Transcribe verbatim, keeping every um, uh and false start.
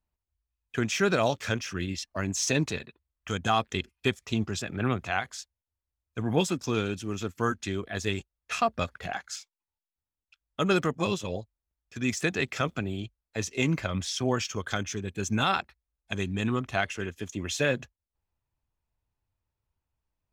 to ensure that all countries are incented to adopt a fifteen percent minimum tax, the proposal includes what is referred to as a top-up tax. Under the proposal, to the extent a company has income sourced to a country that does not have a minimum tax rate of fifty percent,